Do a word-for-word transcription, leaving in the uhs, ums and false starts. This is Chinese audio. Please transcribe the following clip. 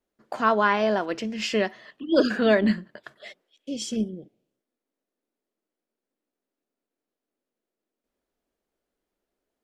夸歪了，我真的是乐呵呢。谢谢你。